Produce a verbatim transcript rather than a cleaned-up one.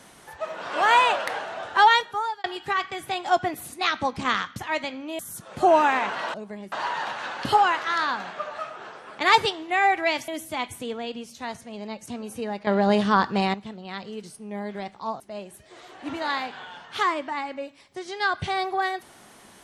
What? Oh, I'm full of them. You crack this thing open, Snapple caps are the new pour over his... Pour out. And I think nerd riffs are sexy. Ladies, trust me, the next time you see like a really hot man coming at you, just nerd riff all space. You'd be like, "Hi, baby. Did you know penguins